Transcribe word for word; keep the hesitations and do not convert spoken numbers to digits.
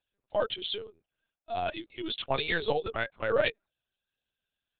far too soon. Uh, he, he was twenty years old. Am I, am I right?